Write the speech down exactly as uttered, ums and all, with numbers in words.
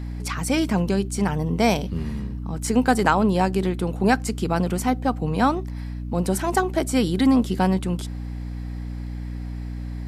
자세히 담겨있진 않은데 음. 어, 지금까지 나온 이야기를 좀 공약직 기반으로 살펴보면 먼저 상장 폐지에 이르는 기간을 좀 기...